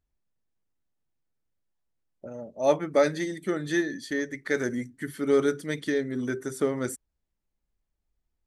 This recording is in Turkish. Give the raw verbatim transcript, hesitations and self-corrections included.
Ha, abi bence ilk önce şeye dikkat et. İlk küfür öğretmek ki millete sövmesin.